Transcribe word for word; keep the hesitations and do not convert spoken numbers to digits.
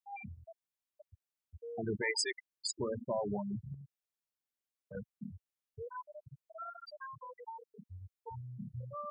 Under basic, square far one. Okay.